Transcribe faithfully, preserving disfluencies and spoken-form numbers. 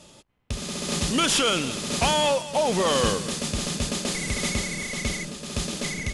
Mission all over.